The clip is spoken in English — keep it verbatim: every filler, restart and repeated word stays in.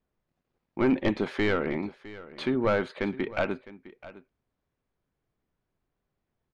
When interfering, two waves can be added